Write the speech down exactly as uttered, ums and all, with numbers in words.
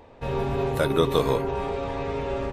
Tak do toho.